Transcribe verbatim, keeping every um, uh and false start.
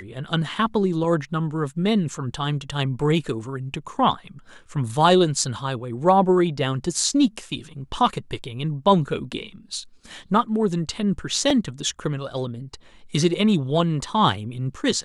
an unhappily large number of men from time to time break over into crime, from violence and highway robbery down to sneak thieving, pocket-picking, and bunco games. Not more than ten percent of this criminal element is at any one time in prison.